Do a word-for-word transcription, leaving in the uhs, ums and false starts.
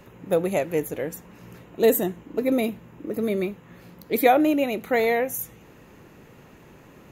but we had visitors. Listen, look at me. Look at me, me. If y'all need any prayers,